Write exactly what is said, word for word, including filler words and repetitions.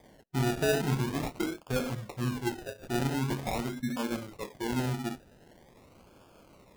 In derselben Berichte der Interpretationen befahl es den Organisationen